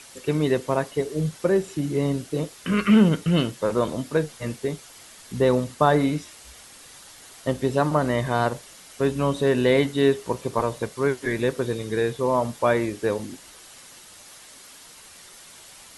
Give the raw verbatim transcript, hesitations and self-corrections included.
Es que mire, para que un presidente, perdón, un presidente de un país empiece a manejar, pues no sé, leyes, porque para usted prohibirle pues el ingreso a un país de un